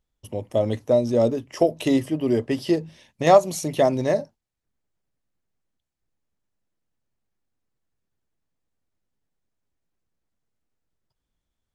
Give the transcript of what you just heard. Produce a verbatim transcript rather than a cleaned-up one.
Not vermekten ziyade çok keyifli duruyor. Peki ne yazmışsın kendine?